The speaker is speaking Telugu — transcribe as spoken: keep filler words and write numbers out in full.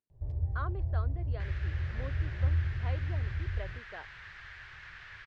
ఆమె సౌందర్యానికి, మూర్తిత్వం, ధైర్యానికి ప్రతీక.